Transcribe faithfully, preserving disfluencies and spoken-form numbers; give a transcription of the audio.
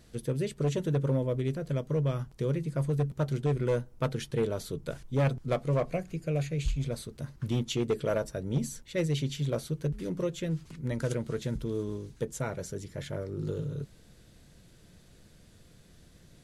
optzeci la sută de promovabilitate la proba teoretică a fost de patruzeci și doi virgulă patruzeci și trei la sută, iar la proba practică la șaizeci și cinci la sută. Din cei declarați admis, șaizeci și cinci la sută e un procent, ne încadrăm în procentul pe țară, să zic așa, al